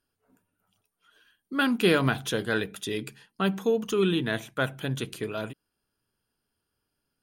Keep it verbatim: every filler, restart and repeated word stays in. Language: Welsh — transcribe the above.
Mewn geometreg elliptig, mae pob dwy linell berpendicwlar